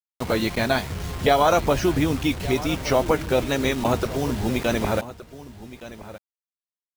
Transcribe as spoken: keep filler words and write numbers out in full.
का ये कहना है कि आवारा पशु भी उनकी खेती चौपट करने में महत्वपूर्ण भूमिका निभा रहा है महत्वपूर्ण भूमिका निभा रहा है